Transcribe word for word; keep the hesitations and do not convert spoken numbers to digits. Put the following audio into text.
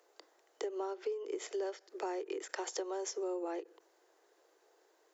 Dermaveen is loved by its customers worldwide.